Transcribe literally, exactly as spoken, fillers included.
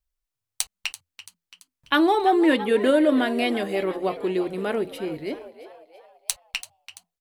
Ang'o momiyo jodolo mang'eny ohero rwako lewni marochere?